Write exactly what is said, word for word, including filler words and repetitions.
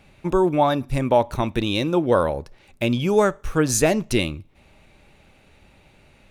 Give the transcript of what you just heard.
number one pinball company in the world, and you are presenting